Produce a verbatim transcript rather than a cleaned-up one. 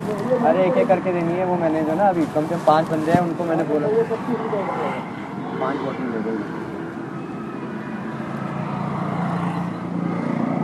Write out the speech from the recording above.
अरे एक एक करके देनी है वो मैंने जो ना अभी कम से कम पाँच बंदे हैं उनको मैंने बोला पाँच बोतल दे दो।